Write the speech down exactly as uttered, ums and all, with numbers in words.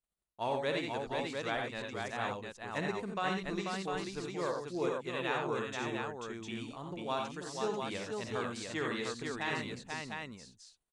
Already the police dragnet was out, and the combined police forces of Europe would, in an hour or two, be on the watch for Sylvia and her mysterious companions.